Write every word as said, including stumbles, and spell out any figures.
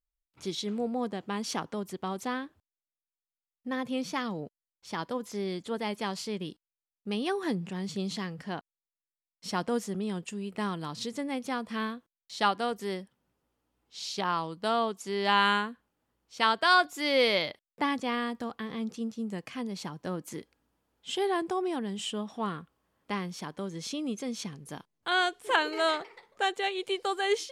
只是默默地帮小豆子包扎。那天下午，小豆子坐在教室里，没有很专心上课。小豆子没有注意到老师正在叫他，小豆子，小豆子啊，小豆子。大家都安安静静地看着小豆子，虽然都没有人说话，但小豆子心里正想着，啊，惨了，大家一定都在笑